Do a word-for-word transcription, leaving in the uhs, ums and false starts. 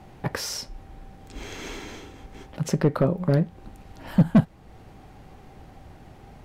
X. That's a good quote, right?